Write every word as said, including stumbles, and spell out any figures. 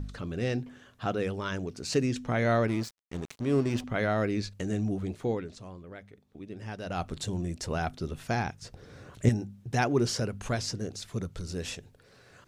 coming in, how they align with the city's priorities and the community's priorities, and then moving forward. It's all on the record. We didn't have that opportunity till after the fact. And that would have set a precedence for the position.